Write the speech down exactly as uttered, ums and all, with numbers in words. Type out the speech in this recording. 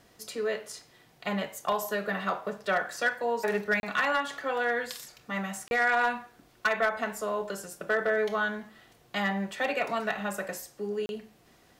to it, and it's also going to help with dark circles. I'm going to bring eyelash curlers, my mascara, eyebrow pencil, this is the Burberry one, and try to get one that has like a spoolie